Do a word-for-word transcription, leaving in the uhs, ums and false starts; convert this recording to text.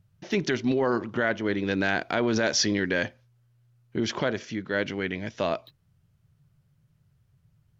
I think there's more graduating than that. I was at senior day. There was quite a few graduating, I thought.